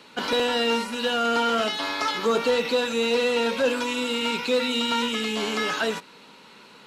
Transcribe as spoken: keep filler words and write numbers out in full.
تزرع قوتك بروي كري حيف